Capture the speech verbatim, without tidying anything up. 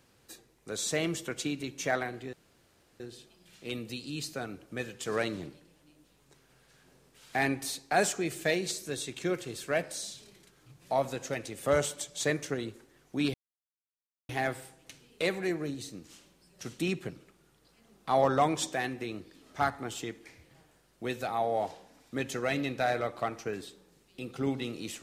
the same strategic challenges in the Eastern Mediterranean. And as we face the security threats of the twenty-first century, we have every reason to deepen our long-standing partnership with our Mediterranean dialogue countries, including Israel.